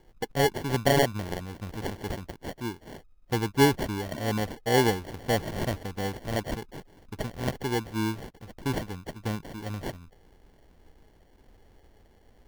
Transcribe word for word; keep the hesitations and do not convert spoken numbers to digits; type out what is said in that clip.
He's a bad man, isn't he? For the guilty are almost always the first to suffer those hardships which are afterwards used as precedent against the innocent.